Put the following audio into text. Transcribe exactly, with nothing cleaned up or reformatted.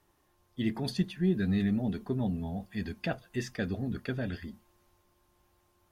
Il est constitué d'un élément de commandement et de quatre escadrons de cavalerie.